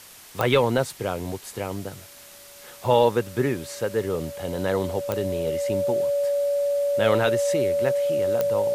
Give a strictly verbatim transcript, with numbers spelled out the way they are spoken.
Vaiana sprang mot stranden. Havet brusade runt henne när hon hoppade ner i sin båt. När hon hade seglat hela dagen